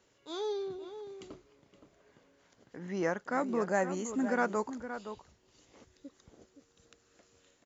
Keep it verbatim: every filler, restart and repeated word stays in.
верка благовесть на городок.